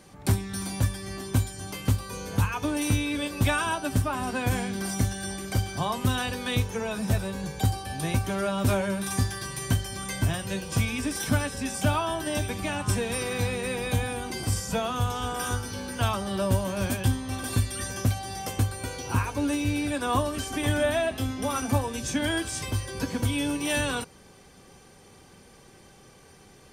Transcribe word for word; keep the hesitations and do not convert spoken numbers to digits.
I believe in God the Father, Almighty maker of heaven, maker of earth, and in Jesus Christ, his only begotten Son, our Lord. I believe in the Holy Spirit, one holy church, the communion